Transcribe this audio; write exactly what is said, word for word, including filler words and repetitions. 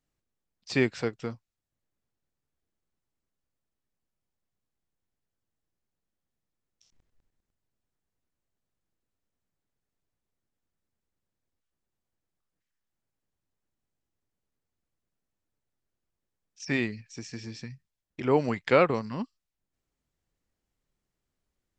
Sí, exacto. Sí, sí, sí, sí, sí. Y luego muy caro, ¿no?